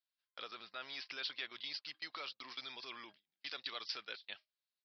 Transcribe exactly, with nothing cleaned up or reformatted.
Razem z nami jest Leszek Jagodziński, piłkarz drużyny Motor Lublin. Witam Cię bardzo serdecznie.